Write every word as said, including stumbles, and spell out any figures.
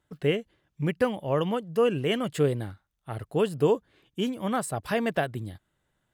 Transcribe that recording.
ᱛᱮ ᱢᱤᱫᱴᱟᱝ ᱚᱲᱢᱚᱡ ᱫᱚᱭ ᱞᱮᱱ ᱚᱪᱚᱭᱮᱱᱟ ᱟᱨ ᱠᱳᱪ ᱫᱚ ᱤᱧ ᱚᱱᱟ ᱥᱟᱯᱷᱟᱭ ᱢᱮᱛᱟ ᱫᱤᱧᱟ ᱾